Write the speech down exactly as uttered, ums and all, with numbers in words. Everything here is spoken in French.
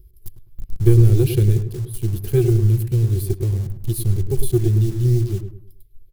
Bernard Lachanette subit très jeune l'influence de ses parents qui sont des porcelainiers limousins.